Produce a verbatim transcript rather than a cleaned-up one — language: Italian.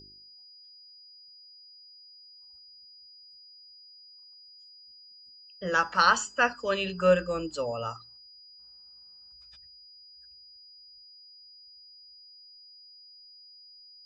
La pasta con il gorgonzola.